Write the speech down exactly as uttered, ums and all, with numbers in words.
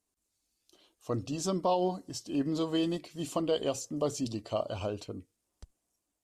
Von diesem Bau ist ebenso wenig wie von der ersten Basilika erhalten.